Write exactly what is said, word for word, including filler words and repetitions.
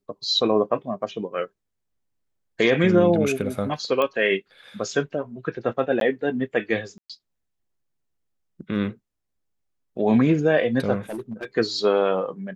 التخصص لو دخلته ما ينفعش تبقى غيره. هي ميزه مم، دي مشكلة وفي فعلا. نفس الوقت عيب، بس انت ممكن تتفادى العيب ده ان انت تجهز. مم. وميزه ان انت تمام. تخليك مركز، آه، من